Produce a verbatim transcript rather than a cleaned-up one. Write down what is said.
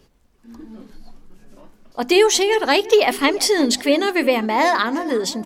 Og det er jo sikkert rigtigt, at fremtidens kvinder vil være meget anderledes end